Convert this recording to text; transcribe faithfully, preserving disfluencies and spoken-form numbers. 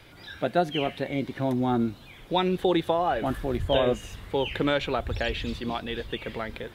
But it does go up to Anticon one. one forty-five. one forty-five. For commercial applications, you might need a thicker blanket.